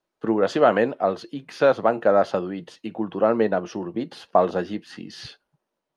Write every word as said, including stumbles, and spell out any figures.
Progressivament, els hikses van quedar seduïts i culturalment absorbits pels egipcis.